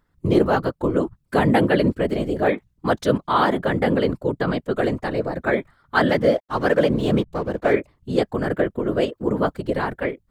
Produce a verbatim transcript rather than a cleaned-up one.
நிர்வாகக் குழு, கண்டங்களின் பிரதிநிதிகள் மற்றும் ஆறு கண்டங்களின் கூட்டமைப்புகளின் தலைவர்கள் அல்லது அவர்களை நியமிப்பவர்கள் இயக்குநர்கள் குழுவை உருவாக்குகிறார்கள்.